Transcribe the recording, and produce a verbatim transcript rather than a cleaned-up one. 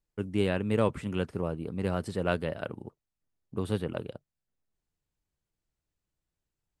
रख दिया यार, मेरा ऑप्शन गलत करवा दिया, मेरे हाथ से चला गया यार वो, डोसा चला गया।